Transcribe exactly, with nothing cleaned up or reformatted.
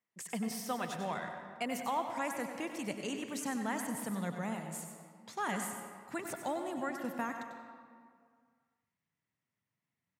and so much more. And is all priced at fifty to eighty percent less than similar brands. Plus, Quince only works with factories.